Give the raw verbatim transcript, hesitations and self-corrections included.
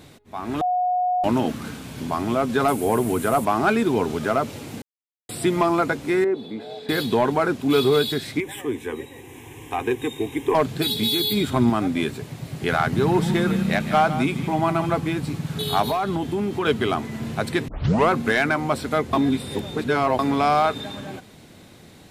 বাংলা অনক, বাংলার যারা গর্ব, যারা বাঙালির গর্ব, যারা পশ্চিম বাংলাটাকে বিশ্বের দরবারে তুলে ধরেছে শীর্ষ হিসাবে, তাদেরকে প্রকৃত অর্থে বিজেপি সম্মান দিয়েছে। এর আগেও সে একাধিক প্রমাণ আমরা পেয়েছি, আবার নতুন করে পেলাম। আজকে ব্র্যান্ড অ্যাম্বাসেডর বাংলার